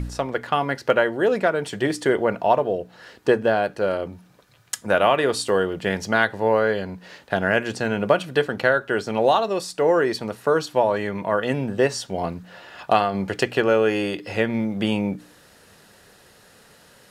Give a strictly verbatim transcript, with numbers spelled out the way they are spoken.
some of the comics, but I really got introduced to it when Audible did that um, that audio story with James McAvoy and Tanner Edgerton and a bunch of different characters, and a lot of those stories from the first volume are in this one, um, particularly him being